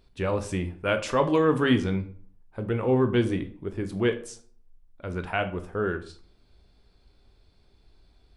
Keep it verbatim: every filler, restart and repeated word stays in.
Jealousy, that troubler of reason, had been overbusy with his wits as it had with hers.